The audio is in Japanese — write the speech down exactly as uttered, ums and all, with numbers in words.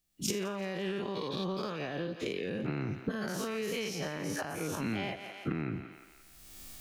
自分がやれることをやるっていう、うん、なんかそういう精神が何かあるので、うんうん